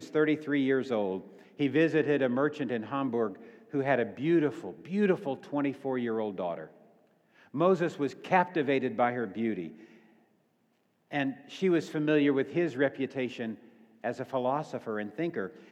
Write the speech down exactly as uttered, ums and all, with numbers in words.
thirty-three years old, he visited a merchant in Hamburg who had a beautiful, beautiful twenty-four-year-old daughter. Moses was captivated by her beauty, and she was familiar with his reputation as a philosopher and thinker.